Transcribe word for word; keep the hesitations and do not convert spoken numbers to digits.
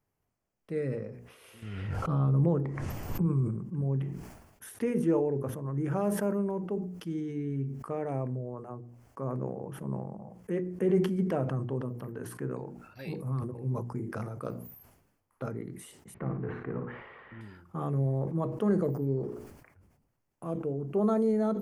で、うん。あのもう、うん、もうリステージはおろか、そのリハーサルの時からもうなんかあのそのエ、エレキギター担当だったんですけど、はい。うあのうまくいかなかったりししたんですけど、うん。あの、まあ、とにかく、あと大人になっ